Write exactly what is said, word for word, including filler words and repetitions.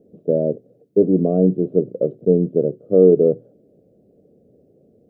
that it reminds us of, of things that occurred, or